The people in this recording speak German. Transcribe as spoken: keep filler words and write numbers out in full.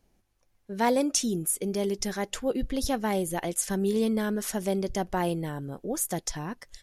Valentins in der Literatur üblicherweise als Familienname verwendeter Beiname Ostertag